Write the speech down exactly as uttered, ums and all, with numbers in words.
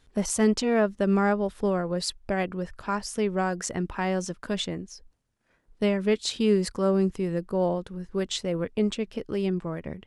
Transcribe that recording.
The center of the marble floor was spread with costly rugs and piles of cushions, their rich hues glowing through the gold with which they were intricately embroidered.